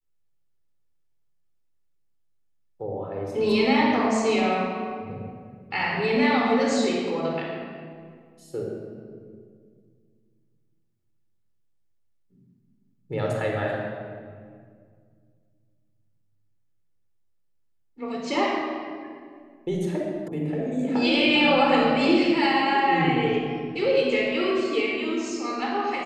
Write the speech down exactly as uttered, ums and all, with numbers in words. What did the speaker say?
我还是你的那样东西哦，嗯啊，你的那样东西是水果的嘛？是，你要猜吗？我家，你猜你太厉害了耶，我很厉害，啦！因为你讲又甜又酸，然后还